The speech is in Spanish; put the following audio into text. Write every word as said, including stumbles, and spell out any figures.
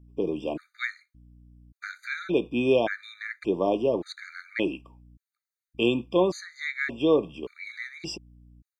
pero ya no puede. Alfredo le pide a Nina que vaya a buscar al médico. Entonces llega Giorgio y le dice